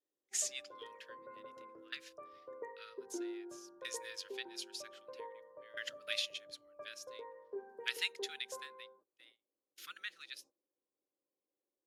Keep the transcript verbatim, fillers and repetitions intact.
succeed long term in anything in life, uh, let's say it's business or fitness or sexual integrity or marriage or relationships or investing, I think to an extent they, they fundamentally just